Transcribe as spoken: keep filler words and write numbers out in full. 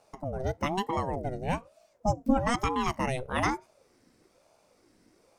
தண்ணிக்குள்ள விழுந்துருது. உப்புன்னா தண்ணியில் கரையும். ஆனால்